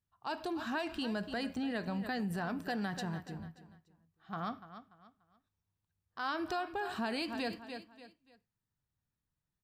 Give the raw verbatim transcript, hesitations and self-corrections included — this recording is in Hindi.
और तुम हर कीमत पर इतनी रकम का इंतजाम करना चाहते हो। हाँ, आमतौर पर हर एक व्यक्ति